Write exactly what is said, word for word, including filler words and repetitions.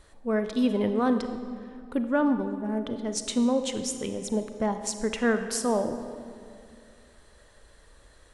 were it even in London, could rumble round it as tumultuously as Macbeth's perturbed soul.